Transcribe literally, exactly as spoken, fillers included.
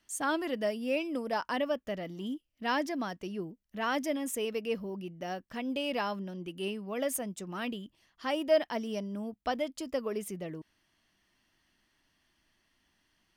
ಸಾವಿರದ ಏಳುನೂರ ಅರವತ್ತರಲ್ಲಿ ರಾಜಮಾತೆಯು ರಾಜನ ಸೇವೆಗೆ ಹೋಗಿದ್ದ ಖಂಡೇ ರಾವ್ ನೊಂದಿಗೆ ಒಳಸಂಚು ಮಾಡಿ ಹೈದರ್ ಅಲಿಯನ್ನು ಪದಚ್ಯುತಗೊಳಿಸಿದಳು.